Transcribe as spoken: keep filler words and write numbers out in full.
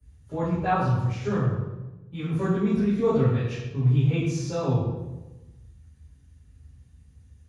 Forty thousand for sure. Even for Dmitri Fyodorovich, whom he hates so.